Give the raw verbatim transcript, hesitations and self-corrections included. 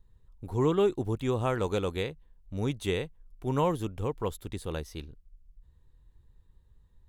ঘোৰলৈ উভতি অহাৰ লগে লগে মুইজ্জে পুনৰ যুদ্ধৰ প্ৰস্তুতি চলাইছিল।